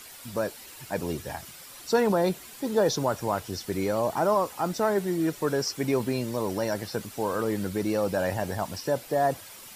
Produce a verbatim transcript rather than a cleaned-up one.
but I believe that. So anyway, thank you guys so much for watching this video. I don't, I'm sorry for, for this video being a little late. Like I said before earlier in the video that I had to help my stepdad.